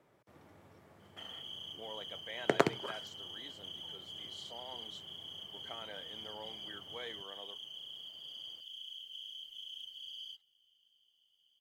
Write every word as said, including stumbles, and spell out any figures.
more like a band. I think that's the reason, because these songs were kind of in their own weird way, were another